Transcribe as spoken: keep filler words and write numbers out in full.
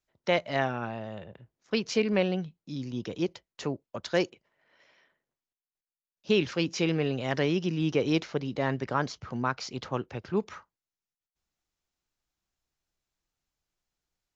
Der er øh, fri tilmelding i Liga et, to og tre. Helt fri tilmelding er der ikke i Liga et, fordi der er en begrænsning på maks et hold per klub.